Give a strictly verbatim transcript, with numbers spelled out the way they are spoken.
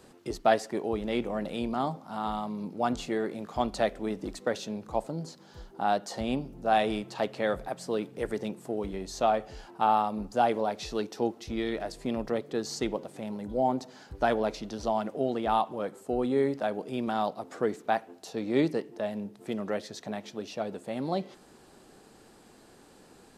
is basically all you need, or an email. Um, once you're in contact with the Expression Coffins uh, team, they take care of absolutely everything for you. So um, they will actually talk to you as funeral directors, see what the family want. They will actually design all the artwork for you. They will email a proof back to you that then funeral directors can actually show the family.